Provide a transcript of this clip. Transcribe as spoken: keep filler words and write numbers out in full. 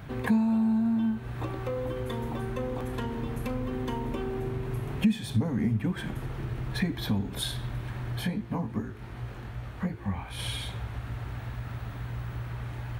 Jesus, Mary, and Joseph, save souls. Saint Norbert, pray for us.